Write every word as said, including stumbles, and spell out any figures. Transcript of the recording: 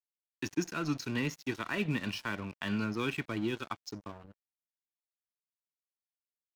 Es ist also zunächst Ihre eigene Entscheidung, eine solche Barriere abzubauen.